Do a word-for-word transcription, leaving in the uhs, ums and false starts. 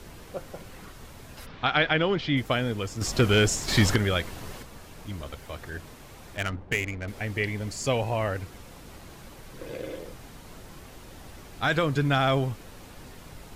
I, I know when she finally listens to this, she's gonna be like, "You motherfucker," and I'm baiting them. I'm baiting them so hard. I don't deny